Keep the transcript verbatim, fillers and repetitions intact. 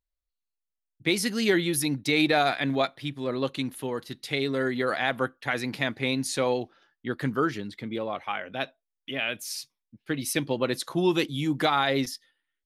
Basically, you're using data and what people are looking for to tailor your advertising campaign so your conversions can be a lot higher. That, yeah, it's pretty simple, but it's cool that you guys